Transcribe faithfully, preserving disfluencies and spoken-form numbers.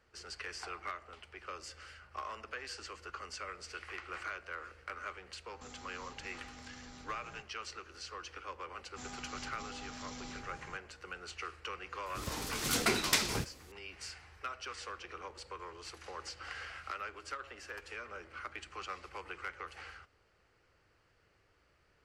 business case to the department, because on the basis of the concerns that people have had there, and having spoken to my own team, rather than just look at the surgical hub, I want to look at the totality of what we can recommend to the Minister Donegal needs, not just surgical hubs but other supports. And I would certainly say to you, and I'm happy to put on the public record,